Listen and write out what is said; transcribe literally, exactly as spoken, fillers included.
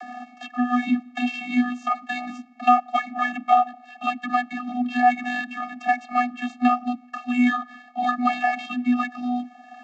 screwy, fishy, or something's not quite right about it. Like there might be a little jagged edge, or the text might just not look clear, or it might actually be like a little